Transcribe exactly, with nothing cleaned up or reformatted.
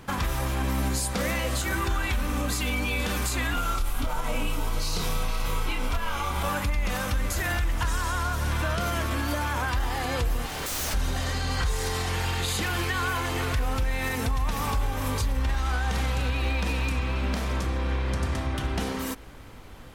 Spread your wings and you took flight. You bow for heaven, turn out the light. You're not coming home tonight.